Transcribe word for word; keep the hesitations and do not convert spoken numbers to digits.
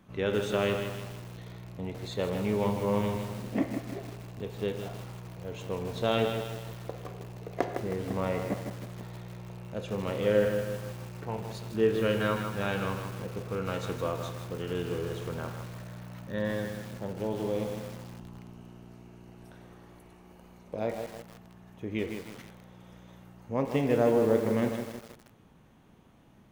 the other side, and you can see I have a new one going. Lift it, air stove inside. Here's my, that's where my air pump lives right now. Yeah, I know, I could put a nicer box, but it is what it is for now. And kind of goes away back to here. One thing that I would recommend